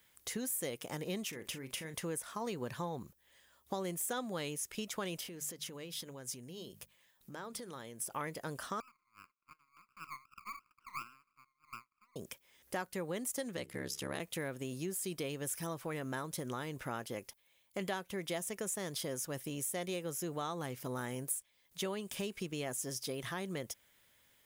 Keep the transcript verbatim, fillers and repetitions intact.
too sick and injured to return to his Hollywood home. While in some ways P twenty-two's situation was unique, mountain lions aren't uncommon. Doctor Winston Vickers, director of the U C Davis California Mountain Lion Project, and Doctor Jessica Sanchez with the San Diego Zoo Wildlife Alliance joined K P B S's Jade Heidman.